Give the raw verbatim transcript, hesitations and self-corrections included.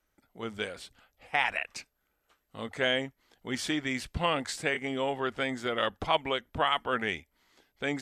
with this. Had it. Okay? We see these punks taking over things that are public property, things